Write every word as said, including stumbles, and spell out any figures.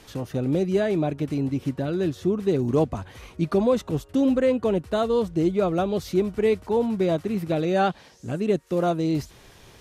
social media y marketing digital del sur de Europa. Y como es costumbre en Conectados, de ello hablamos siempre con Beatriz Galea, la directora de